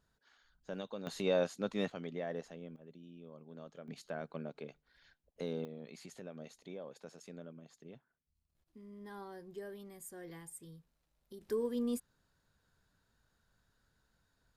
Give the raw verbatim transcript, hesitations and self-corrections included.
O sea, no conocías, no tienes familiares ahí en Madrid o alguna otra amistad con la que eh, hiciste la maestría o estás haciendo la maestría. No, yo vine sola, sí. ¿Y tú viniste?